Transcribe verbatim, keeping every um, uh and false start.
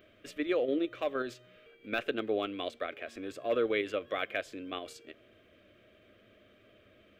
This video only covers method number one, mouse broadcasting. There's other ways of broadcasting mouse.